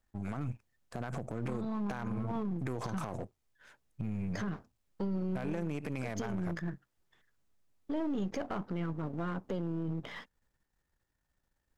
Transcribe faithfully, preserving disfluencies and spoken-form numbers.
มั้งตอนนั้นผมก็ดูตามดูของเขาอืมค่ะแล้วเรื่องนี้เป็นยังไงบ้างครับเรื่องนี้ก็ออกแนวแบบว่าเป็น